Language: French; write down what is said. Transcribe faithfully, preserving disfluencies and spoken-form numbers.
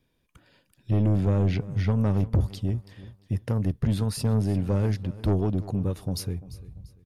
L'élevage Jean-Marie Pourquier est un des plus anciens élevages de taureaux de combat français.